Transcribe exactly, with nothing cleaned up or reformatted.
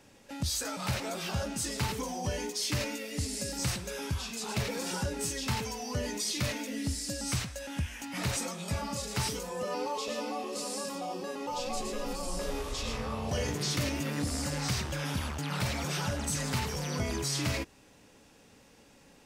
So I go hunting for witches. I go hunting for witches. As I go to witches. I go hunting for witches.